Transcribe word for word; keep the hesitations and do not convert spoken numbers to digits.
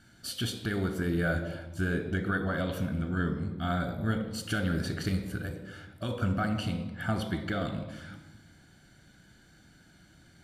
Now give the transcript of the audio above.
Let's just deal with the uh, the, the great white elephant in the room. Uh, we're it's January the sixteenth today. Open banking has begun.